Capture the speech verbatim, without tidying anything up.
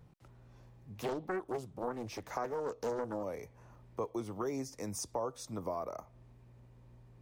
Gilbert was born in Chicago, Illinois, but was raised in Sparks, Nevada.